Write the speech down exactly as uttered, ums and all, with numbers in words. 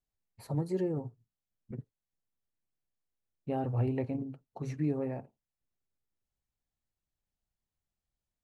समझ रहे हो? यार भाई लेकिन कुछ भी हो यार।